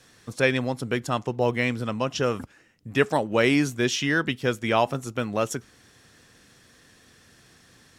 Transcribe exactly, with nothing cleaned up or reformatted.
Stadium won some big-time football games in a bunch of different ways this year because the offense has been less